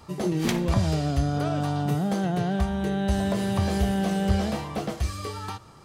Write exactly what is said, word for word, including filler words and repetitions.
Tuhan.